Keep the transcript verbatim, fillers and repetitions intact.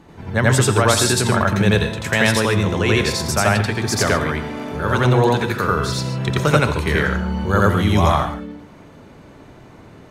Members of the Rush system are committed to translating the latest in scientific discovery wherever in the world it occurs to clinical care wherever you are.